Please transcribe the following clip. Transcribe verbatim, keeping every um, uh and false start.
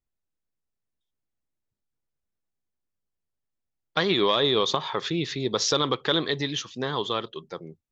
ايوه ايوه صح، في في بس انا بتكلم ايه دي اللي شفناها وظهرت قدامنا.